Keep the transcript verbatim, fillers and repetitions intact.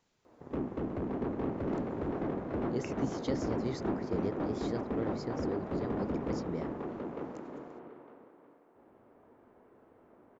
Если ты сейчас не ответишь, сколько тебе лет, я сейчас отправлю всем своим друзьям фотки про себя.